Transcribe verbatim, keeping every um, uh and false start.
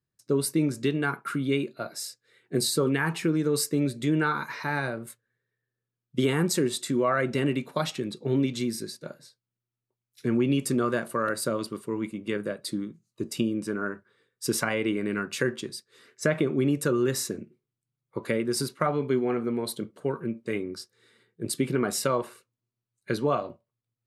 Those things did not create us. And so naturally, those things do not have the answers to our identity questions. Only Jesus does. And we need to know that for ourselves before we could give that to the teens in our society and in our churches. Second, we need to listen. Okay, this is probably one of the most important things. And speaking to myself as well,